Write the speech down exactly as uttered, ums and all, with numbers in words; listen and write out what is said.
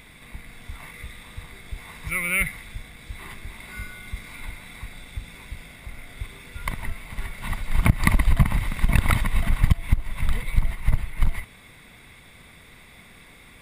He's over there.